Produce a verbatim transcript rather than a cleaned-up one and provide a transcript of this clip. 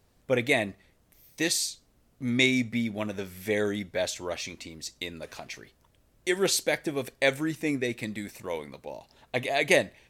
But again, this may be one of the very best rushing teams in the country, irrespective of everything they can do throwing the ball. Again,